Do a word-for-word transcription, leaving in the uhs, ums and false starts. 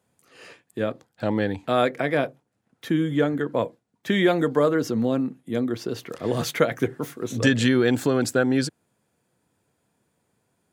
Yep. How many? Uh, I got two younger oh, two younger brothers and one younger sister. I lost track there for a second. Did you influence them music?